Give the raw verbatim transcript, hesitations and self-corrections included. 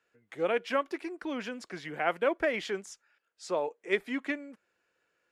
I'm gonna jump to conclusions because you have no patience. So if you can